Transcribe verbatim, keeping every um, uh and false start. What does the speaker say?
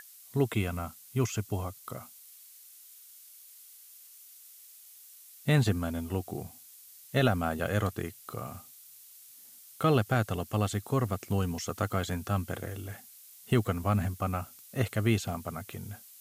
Lukijana Jussi Puhakkaa. Ensimmäinen luku. Elämää ja erotiikkaa. Kalle Päätalo palasi korvat luimussa takaisin Tampereelle, hiukan vanhempana, ehkä viisaampanakin,